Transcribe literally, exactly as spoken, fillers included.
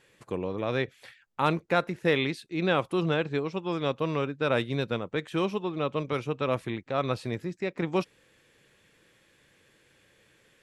εύκολο. Δηλαδή, αν κάτι θέλεις, είναι αυτός να έρθει όσο το δυνατόν νωρίτερα γίνεται να παίξει, όσο το δυνατόν περισσότερα φιλικά, να συνηθίσει τι ακριβώς